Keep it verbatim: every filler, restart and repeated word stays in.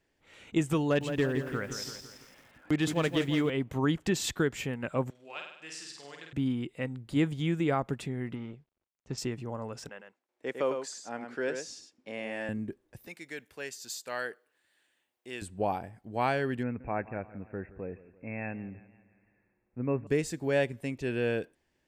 is the legendary Chris. We just want to give you a brief description of what this is going to be and give you the opportunity to see if you want to listen in. Hey, hey folks, I'm, I'm Chris, Chris, and I think a good place to start is why. Why are we doing the podcast in the first place? And the most basic way I can think to, to